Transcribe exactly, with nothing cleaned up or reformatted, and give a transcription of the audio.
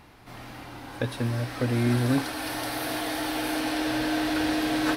fits in there pretty easily.